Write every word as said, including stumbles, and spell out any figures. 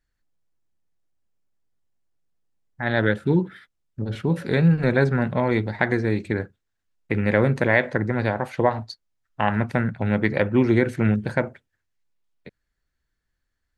انا بشوف بشوف ان لازم اه يبقى حاجه زي كده، ان لو انت لعيبتك دي ما تعرفش بعض عامه او ما بيتقابلوش غير في المنتخب.